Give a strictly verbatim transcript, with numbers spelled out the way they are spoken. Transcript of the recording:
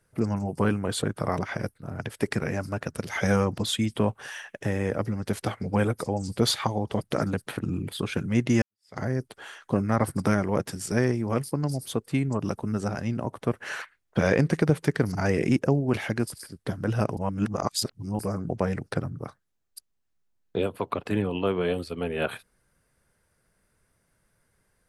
قبل ما الموبايل ما يسيطر على حياتنا، نفتكر أيام ما كانت الحياة بسيطة. آه، قبل ما تفتح موبايلك أول ما تصحى وتقعد تقلب في السوشيال ميديا ساعات، كنا بنعرف نضيع الوقت إزاي؟ وهل كنا مبسوطين ولا كنا زهقانين أكتر؟ فأنت كده افتكر معايا إيه أول حاجة كنت بتعملها أو عملها أحسن من موضوع الموبايل والكلام ده؟ يا فكرتني والله بأيام زمان يا أخي.